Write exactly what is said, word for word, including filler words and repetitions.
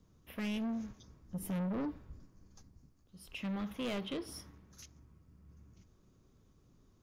frame assemble. Just trim off the edges.